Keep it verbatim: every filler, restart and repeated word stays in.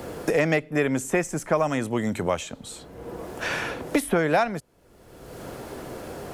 Emeklilerimiz sessiz kalamayız bugünkü başlığımız. Bir söyler misiniz?